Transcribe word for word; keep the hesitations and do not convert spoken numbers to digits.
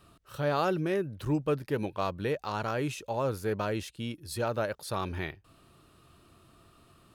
خیال میں دھروپد کے مقابلے آرائش اور زیبائش کی زیادہ اقسام ہیں۔